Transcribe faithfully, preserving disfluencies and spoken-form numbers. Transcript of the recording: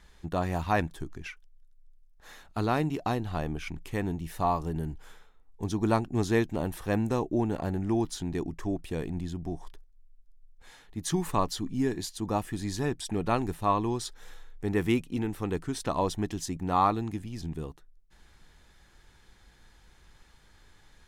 und daher heimtückisch. Allein die Einheimischen kennen die Fahrrinnen, und so gelangt nur selten ein Fremder ohne einen Lotsen der Utopia in diese Bucht. Die Zufahrt zu ihr ist sogar für sie selbst nur dann gefahrlos, wenn der Weg ihnen von der Küste aus mittels Signalen gewiesen wird.